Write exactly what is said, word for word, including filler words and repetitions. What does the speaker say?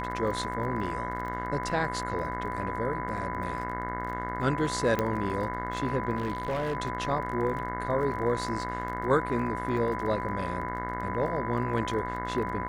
Joseph O'Neill, a tax collector and a very bad man. Under said O'Neill, she had been required to chop wood, curry horses, work in the field like a man, and all one winter she had been